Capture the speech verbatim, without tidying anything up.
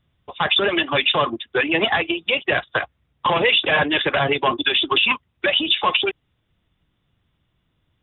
فاکتور منهای چهار وجود داره. یعنی اگه یک درصد کاهش در نرخ بهره بانکی داشته باشیم و هیچ فاکتور